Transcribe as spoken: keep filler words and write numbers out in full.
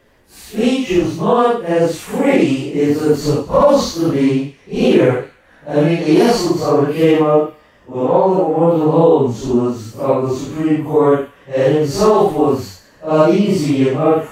Speech is not as free as it's supposed to be here. I mean, the essence of it came out when Oliver Wendell Holmes, who was on the Supreme Court and himself was uneasy and not